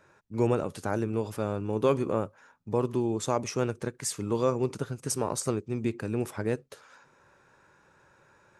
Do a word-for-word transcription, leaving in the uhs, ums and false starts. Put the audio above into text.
جمل او تتعلم لغة، فالموضوع بيبقى برضو صعب شوية انك تركز في اللغة وانت داخل تسمع اصلا الاتنين بيتكلموا في حاجات